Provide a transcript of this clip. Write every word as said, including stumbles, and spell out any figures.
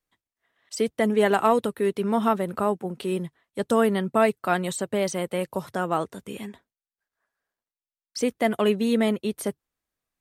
Sitten vielä autokyyti Mohaven kaupunkiin ja toinen paikkaan, jossa P C T kohtaa valtatien. Sitten oli viimein itse